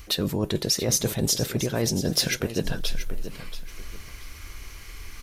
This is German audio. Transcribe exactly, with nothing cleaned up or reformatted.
wurde das erste Fenster für die Reisenden zersplittert.